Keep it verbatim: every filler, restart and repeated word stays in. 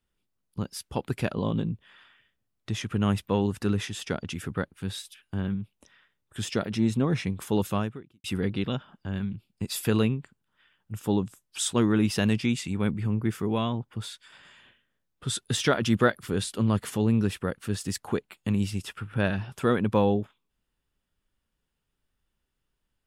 let's pop the kettle on and dish up a nice bowl of delicious strategy for breakfast. Um, because strategy is nourishing, full of fibre, it keeps you regular. Um, it's filling and full of slow release energy, so you won't be hungry for a while. Plus, plus a strategy breakfast, unlike a full English breakfast, is quick and easy to prepare. Throw it in a bowl.